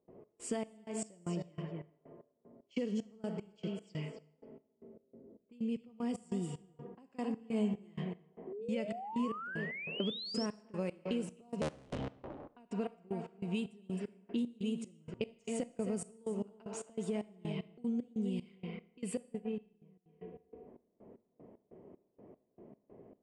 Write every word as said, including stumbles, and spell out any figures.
Цариця моя, черновладычица, ты мне помози, окорми меня, як Ирода в руках твоих избави от врагов видимых и невидимых, от всякого злого обстояния, уныния и забвения.